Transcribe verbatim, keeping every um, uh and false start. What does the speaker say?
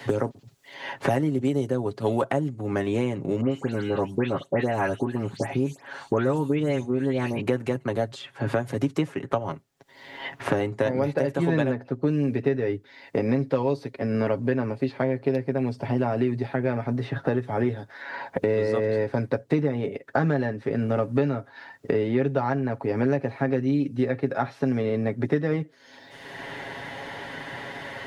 يا رب. فهل اللي بيدعي دوّة هو قلبه مليان وممكن إن ربنا قادر على كل المستحيل، والّا هو بيدعي وبيقول يعني جات، جات ما جاتش، ف فاهم؟ فدي بتفرق طبعًا. فأنت هو أنت محتاج أكيد تاخد إنك بالك. تكون بتدعي إن أنت واثق إن ربنا ما فيش حاجة كده، كده مستحيلة عليه، ودي حاجة ما حدش يختلف عليها. بالضبط. آآ، فأنت بتدعي أملًا في إن ربنا آآ، يرضى عنك ويعمل لك الحاجة دي، دي أكيد أحسن من إنك بتدعي